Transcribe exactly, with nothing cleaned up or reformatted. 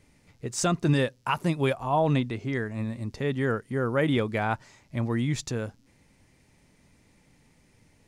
It's something that I think we all need to hear. And, and Ted, you're you're a radio guy, and we're used to